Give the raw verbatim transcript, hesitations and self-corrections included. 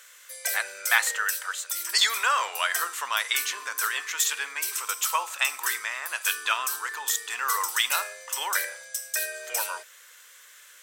and master impersonator. You know, I heard from my agent that they're interested in me for the twelfth Angry Man at the Don Rickles Dinner Arena. Gloria, former